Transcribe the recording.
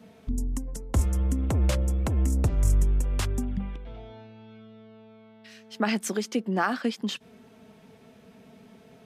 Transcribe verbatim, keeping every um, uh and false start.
Ich mache jetzt so richtig Nachrichten.